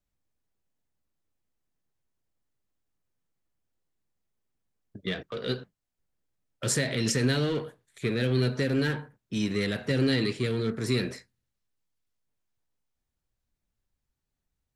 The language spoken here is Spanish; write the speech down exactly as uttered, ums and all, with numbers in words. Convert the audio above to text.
Ya. O, o sea, el Senado generaba una terna y de la terna elegía uno al presidente.